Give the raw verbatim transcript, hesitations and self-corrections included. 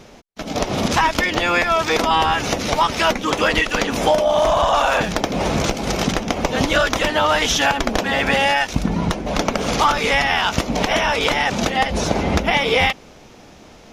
Happy New Year, everyone! Welcome to twenty twenty-four! The new generation, baby! Oh yeah! Hell yeah, bitch! Hey yeah!